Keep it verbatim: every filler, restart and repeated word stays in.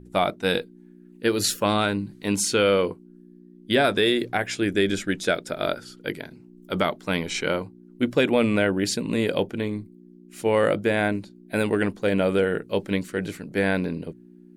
thought that it was fun. And so, yeah, they actually, they just reached out to us again about playing a show. We played one there recently, opening for a band, and then we're going to play another opening for a different band in